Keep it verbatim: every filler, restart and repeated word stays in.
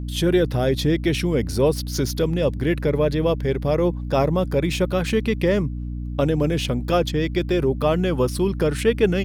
આશ્ચર્ય થાય છે કે શું એક્ઝોસ્ટ સિસ્ટમને અપગ્રેડ કરવા જેવા ફેરફારો કારમાં કરી શકાશે કે કેમ અને મને શંકા છે કે તે રોકાણને વસૂલ કરશે કે નહીં.